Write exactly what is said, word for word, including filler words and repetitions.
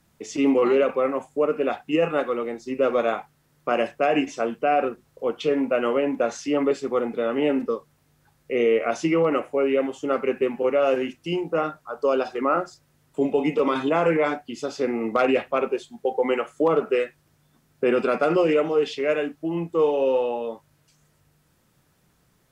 sin volver a ponernos fuerte las piernas con lo que necesita para, para estar y saltar ochenta, noventa, cien veces por entrenamiento. Eh, así que bueno, fue digamos una pretemporada distinta a todas las demás. Fue un poquito más larga, quizás en varias partes un poco menos fuerte, pero tratando digamos de llegar al punto